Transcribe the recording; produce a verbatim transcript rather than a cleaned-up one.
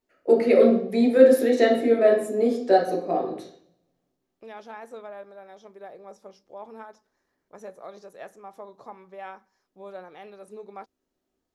Okay, und wie würdest du dich denn fühlen, wenn's nicht dazu kommt? Ja, scheiße, weil er mir dann ja schon wieder irgendwas versprochen hat, was jetzt auch nicht das erste Mal vorgekommen wäre, wo er dann am Ende das nur gemacht